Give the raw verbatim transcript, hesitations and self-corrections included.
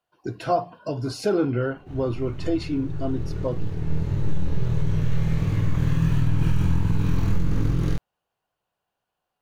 The top of the cylinder was rotating on its body.